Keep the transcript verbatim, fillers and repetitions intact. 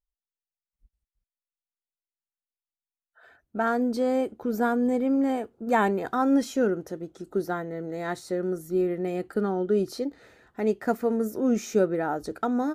Bence kuzenlerimle yani anlaşıyorum tabii ki kuzenlerimle yaşlarımız yerine yakın olduğu için hani kafamız uyuşuyor birazcık ama